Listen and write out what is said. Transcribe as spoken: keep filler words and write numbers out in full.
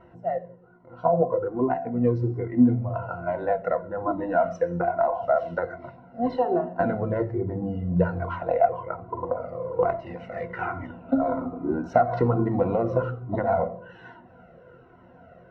xaw ma ko de mu laajte ba ñëw suñu kër indil ma lettre am ne man dañu am seen daara alxuraan Dagana. macha allah année bu nekk dañuy jàngal xale yi alxuraan pour wàccee fay kaamil. sàkku ci man ndimbal lool sax garaaw.